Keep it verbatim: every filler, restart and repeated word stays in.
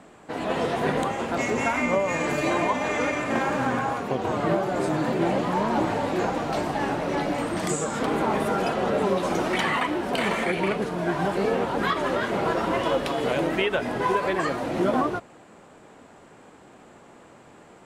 Vida, vida bem, né?